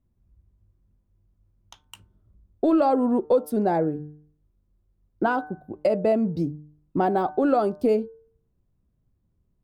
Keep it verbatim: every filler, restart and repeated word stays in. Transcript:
Ụlọ ruru otu narị n'akụkụ ebe m bi, mana ụlọ nke